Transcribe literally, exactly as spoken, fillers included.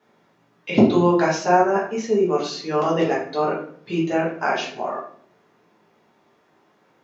Estuvo casada y se divorció del actor Peter Ashmore.